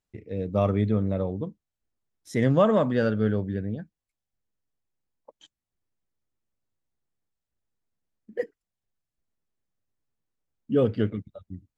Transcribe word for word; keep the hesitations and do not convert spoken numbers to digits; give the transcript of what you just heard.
e, darbeyi de önler oldum. Senin var mı birader böyle hobilerin ya? Yok yok. Yok.